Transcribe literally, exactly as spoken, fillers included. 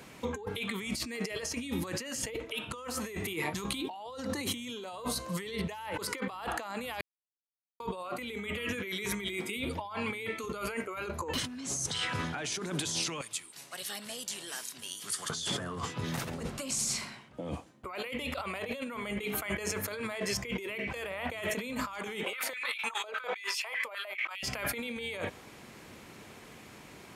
को एक विच ने जेलसी की वजह से एक कर्स देती है जो कि all the he loves will die. उसके बाद कहानी आगे बहुत ही लिमिटेड रिलीज मिली थी ऑन मे twenty twelve को। I should have destroyed you. What if I made you love me? With what a spell? With this. Oh. Twilight एक American romantic fantasy film है जिसके डायरेक्टर है Catherine Hardwicke. ये film एक novel पर based है, Twilight bye Stephanie mayor.